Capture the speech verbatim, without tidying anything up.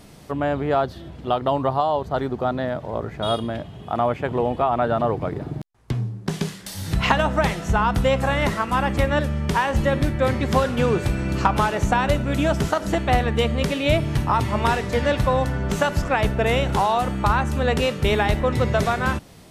मैं भी आज लॉकडाउन रहा और सारी दुकानें और शहर में अनावश्यक लोगों का आना जाना रोका गया। हेलो फ्रेंड्स, आप देख रहे हैं हमारा channel S W twenty four news. हमारे सारे वीडियो सबसे पहले देखने के लिए आप हमारे चैनल को सब्सक्राइब करें और पास में लगे बेल आइकन को दबाना